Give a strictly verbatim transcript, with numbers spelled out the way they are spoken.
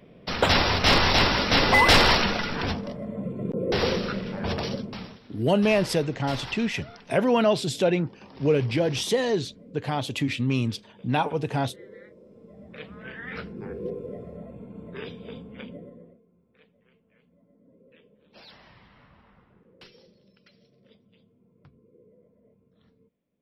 One man said the Constitution. Everyone else is studying what a judge says the Constitution means, not what the Constitution.